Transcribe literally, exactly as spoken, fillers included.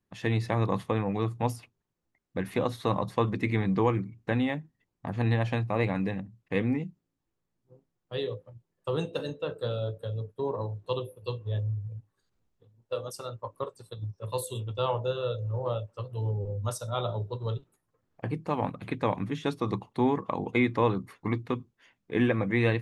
عشان يساعد الأطفال الموجودة في مصر، بل في أصلا أطفال بتيجي من دول تانية عشان هنا عشان تتعالج عندنا، فاهمني؟ ايوه فاهم. طب انت انت ك- كدكتور او طالب في طب يعني، انت مثلا فكرت في التخصص بتاعه ده ان هو تاخده مثل اعلى او قدوه ليك؟ أكيد طبعا، أكيد طبعا، مفيش يا اسطى دكتور أو أي طالب في كلية الطب إلا لما بيجي